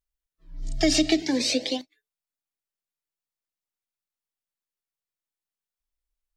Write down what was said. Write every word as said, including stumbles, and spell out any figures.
Тусики, тусики.